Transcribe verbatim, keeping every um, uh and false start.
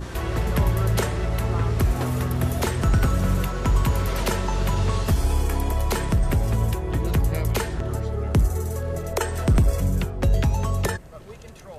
But we control